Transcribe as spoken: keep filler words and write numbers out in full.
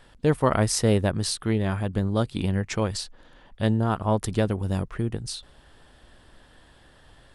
Therefore I say that Miss Greenow had been lucky in her choice, and not altogether without prudence.